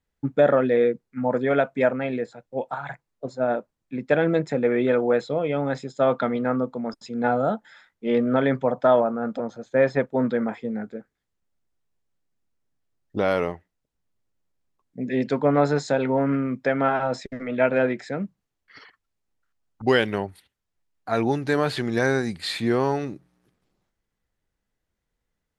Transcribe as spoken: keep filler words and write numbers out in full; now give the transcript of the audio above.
un perro le mordió la pierna y le sacó ar, o sea, literalmente se le veía el hueso y aún así estaba caminando como si nada y no le importaba, ¿no? Entonces, hasta ese punto, imagínate. Claro. ¿Y tú conoces algún tema similar de adicción? Bueno, algún tema similar de adicción.